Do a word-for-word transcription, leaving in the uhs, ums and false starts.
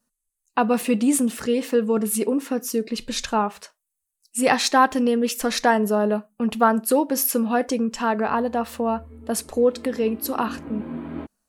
Aber für diesen Frevel wurde sie unverzüglich bestraft. Sie erstarrte nämlich zur Steinsäule und warnt so bis zum heutigen Tage alle davor, das Brot gering zu achten.